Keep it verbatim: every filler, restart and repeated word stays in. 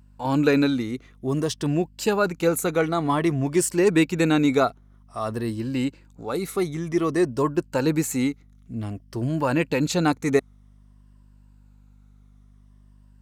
ಆನ್ಲೈನಲ್ಲಿ ಒಂದಷ್ಟ್ ಮುಖ್ಯವಾದ್ ಕೆಲ್ಸಗಳ್ನ ಮಾಡಿ ಮುಗಿಸ್ಲೇಬೇಕಿದೆ ನಾನೀಗ, ಆದ್ರೆ ಇಲ್ಲಿ ವೈಫೈ ಇಲ್ದಿರೋದೇ ದೊಡ್ಡ್ ತಲೆಬಿಸಿ. ನಂಗ್ ತುಂಬಾನೇ ಟೆನ್ಷನ್ ಆಗ್ತಿದೆ.